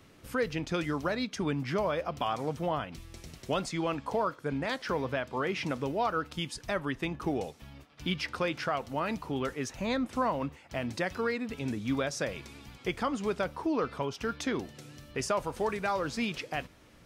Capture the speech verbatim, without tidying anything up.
Fridge until you're ready to enjoy a bottle of wine. Once you uncork, the natural evaporation of the water keeps everything cool. Each Clay Trout wine cooler is hand-thrown and decorated in the U S A. It comes with a cooler coaster, too. They sell for forty dollars each at